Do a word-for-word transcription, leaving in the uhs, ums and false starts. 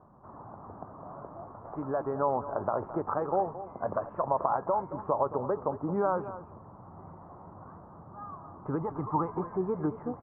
S'il la dénonce, elle va risquer très gros. Elle va sûrement pas attendre qu'il soit retombé de son petit nuage. Tu veux dire qu'il pourrait essayer de le tuer ?